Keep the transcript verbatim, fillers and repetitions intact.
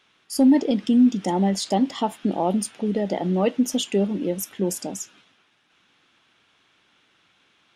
Somit entgingen die damals standhaften Ordensbrüder der erneuten Zerstörung ihres Klosters.